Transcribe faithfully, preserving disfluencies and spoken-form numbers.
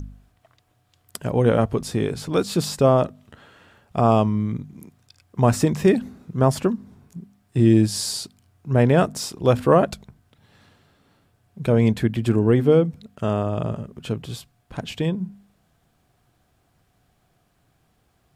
our audio outputs here. So let's just start. Um, my synth here, Maelstrom, is main outs, left, right, going into a digital reverb, uh, which I've just patched in.